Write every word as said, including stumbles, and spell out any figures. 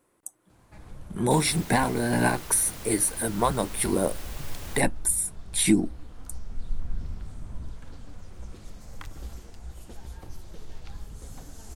Motion parallax is a monocular depth tube.